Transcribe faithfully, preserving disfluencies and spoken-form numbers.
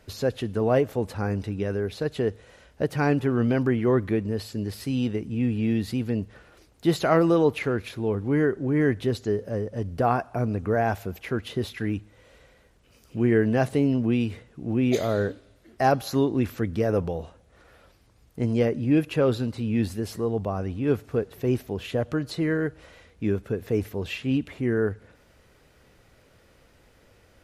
such a delightful time together, such a, a time to remember your goodness and to see that you use even just our little church, Lord. We're we're just a, a, a dot on the graph of church history. We are nothing. We we are absolutely forgettable. And yet you have chosen to use this little body. You have put faithful shepherds here. You have put faithful sheep here.